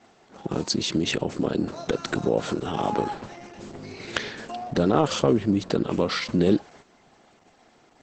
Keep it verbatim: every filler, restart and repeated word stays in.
als ich mich auf mein Bett geworfen habe. Danach habe ich mich dann aber schnell